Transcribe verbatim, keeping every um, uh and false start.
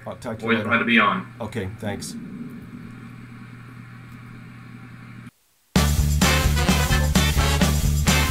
I'll talk to you later. Always glad to be on. Okay, thanks.